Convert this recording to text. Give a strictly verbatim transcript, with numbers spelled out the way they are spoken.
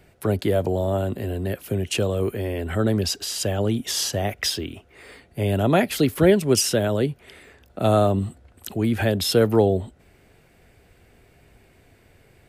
Frankie Avalon and Annette Funicello, and her name is Sally Saxey. And I'm actually friends with Sally. Um, we've had several